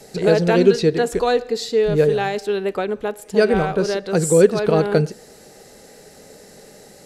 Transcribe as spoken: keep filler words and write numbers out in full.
Ja, also dann reduzierte, das Goldgeschirr ja, vielleicht ja. oder der goldene Platzteller. Ja, genau. Das, oder das also Gold ist gerade ganz